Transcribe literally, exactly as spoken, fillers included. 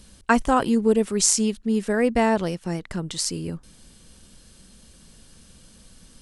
I thought you would have received me very badly if I had come to see you.